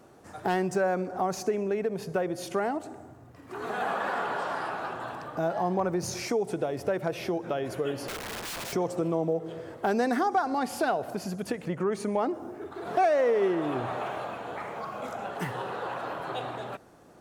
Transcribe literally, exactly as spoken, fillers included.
And um, our esteemed leader, Mister David Stroud, uh, on one of his shorter days. Dave has short days where he's shorter than normal. And then how about myself? This is a particularly gruesome one. Hey!